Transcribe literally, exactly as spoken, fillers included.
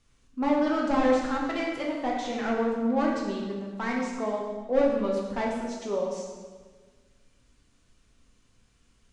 My little daughter's confidence and affection are worth more to me than the finest gold or the most priceless jewels.